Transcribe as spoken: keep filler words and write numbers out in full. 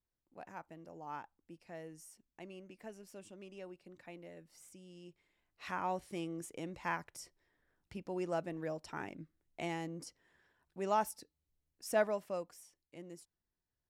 what happened a lot because, I mean, because of social media, we can kind of see how things impact people we love in real time. And we lost several folks in this